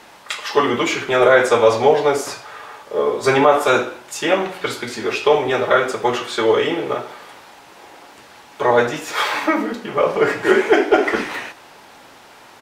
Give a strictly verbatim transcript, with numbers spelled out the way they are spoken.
В школе ведущих мне нравится возможность заниматься тем в перспективе, что мне нравится больше всего, а именно проводить